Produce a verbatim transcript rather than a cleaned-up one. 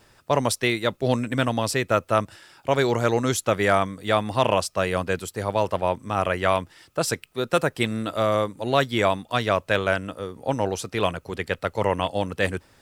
Varmasti, ja puhun nimenomaan siitä, että raviurheilun ystäviä ja harrastajia on tietysti ihan valtava määrä, ja tässä, tätäkin ö, lajia ajatellen ö, on ollut se tilanne kuitenkin, että korona on tehnyt